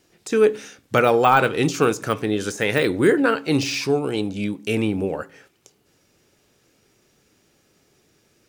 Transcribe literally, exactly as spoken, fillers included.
to it. But a lot of insurance companies are saying, hey, we're not insuring you anymore.